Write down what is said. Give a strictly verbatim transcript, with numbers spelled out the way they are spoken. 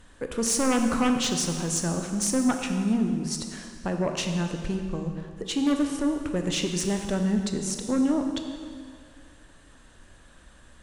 but was so unconscious of herself and so much amused by watching other people that she never thought whether she was left unnoticed or not.